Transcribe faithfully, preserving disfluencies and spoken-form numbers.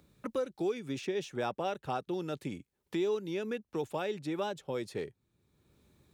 પર કોઈ વિશેષ વ્યાપાર ખાતું નથી, તેઓ નિયમિત પ્રોફાઇલ જેવા જ હોય છે.